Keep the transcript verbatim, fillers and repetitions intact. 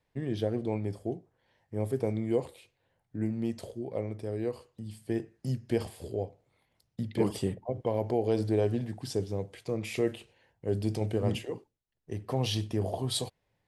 Et j'arrive dans le métro. Et en fait, à New York, le métro à l'intérieur, il fait hyper froid. Hyper Ok. froid par rapport au reste de la ville. Du coup, ça faisait un putain de choc euh, de Mm. température. Et quand j'étais ressorti